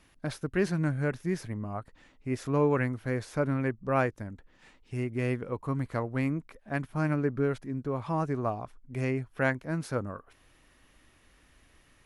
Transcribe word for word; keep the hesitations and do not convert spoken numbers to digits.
As the prisoner heard this remark, his lowering face suddenly brightened. He gave a comical wink and finally burst into a hearty laugh, gay, frank, and sonorous.